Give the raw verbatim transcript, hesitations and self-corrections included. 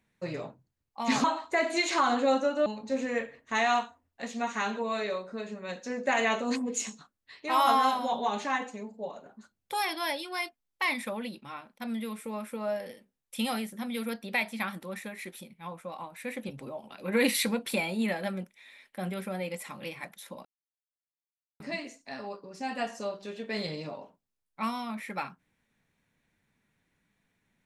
都有。然哦，后在机场的时候都都就是还要呃什么韩国游客什么，就是大家都在抢，因为好像网哦，网上还挺火的。对对，因为伴手礼嘛，他们就说说挺有意思，他们就说迪拜机场很多奢侈品，然后我说哦，奢侈品不用了，我说什么便宜的，他们可能就说那个巧克力还不错。可以，呃，我我现在在搜，就这边也有。哦，是吧？